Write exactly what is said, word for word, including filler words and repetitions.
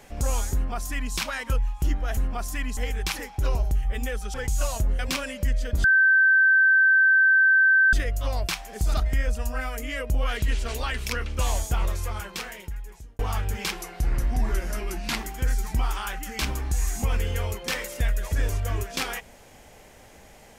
Bronx, my city swagger, keep a, my city's hater ticked off, and there's a clicked off. That money get your chick off, and suckers around here, boy, get your life ripped off. Dollar sign rain, it's who I be. Who the hell are you? This is my I D. Money on deck, San Francisco giant.